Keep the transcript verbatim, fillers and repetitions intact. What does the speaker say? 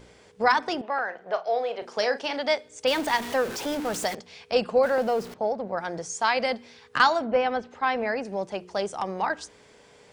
Bradley Byrne, the only declared candidate, stands at thirteen percent. A quarter of those polled were undecided. Alabama's primaries will take place on March